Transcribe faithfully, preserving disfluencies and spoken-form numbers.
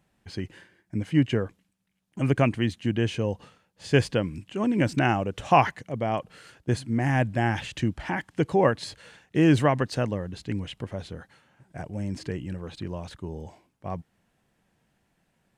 in the future of the country's judicial system. Joining us now to talk about this mad dash to pack the courts is Robert Sedler, a distinguished professor at Wayne State University Law School. Bob.